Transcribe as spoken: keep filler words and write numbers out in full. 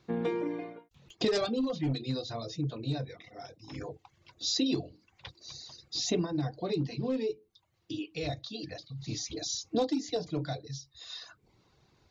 ¿Qué tal, amigos? Bienvenidos a la sintonía de Radio Sion. Semana cuarenta y nueve y he aquí las noticias. Noticias locales.